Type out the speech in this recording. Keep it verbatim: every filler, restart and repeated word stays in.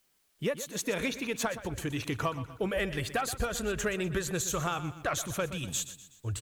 Jetzt ist der richtige Zeitpunkt für dich gekommen, um endlich das Personal Training Business zu haben, das du verdienst. Und